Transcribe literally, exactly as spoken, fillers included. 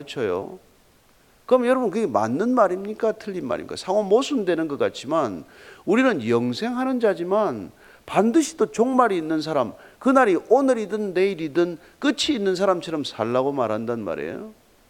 그렇죠? 그럼 여러분 그게 맞는 말입니까? 틀린 말입니까? 상호 모순되는 것 같지만 우리는 영생하는 자지만 반드시 또 종말이 있는 사람, 그날이 오늘이든 내일이든 끝이 있는 사람처럼 살라고 말한단 말이에요.